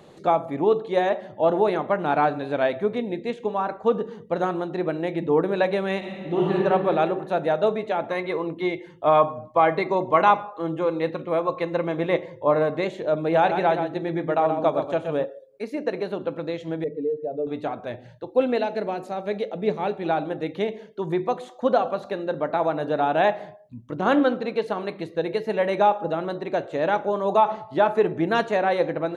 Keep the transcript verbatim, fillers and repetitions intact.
का विरोध किया है और वो यहाँ पर नाराज नजर आए, क्योंकि नीतीश कुमार खुद प्रधानमंत्री बनने की दौड़ में लगे हुए हैं। दूसरी तरफ लालू प्रसाद यादव भी चाहते हैं कि उनकी पार्टी को बड़ा जो नेतृत्व है वो केंद्र में मिले और देश बिहार की राजनीति में भी बड़ा उनका वर्चस्व है। इसी तरीके से उत्तर प्रदेश में भी अखिलेश यादव भी चाहते हैं। तो कुल मिलाकर बात साफ है कि अभी हाल फिलहाल में देखें तो विपक्ष खुद आपस के अंदर बटा हुआ नजर आ रहा है। प्रधानमंत्री के सामने किस तरीके से लड़ेगा, प्रधानमंत्री का चेहरा कौन होगा, या फिर बिना चेहरा यह गठबंधन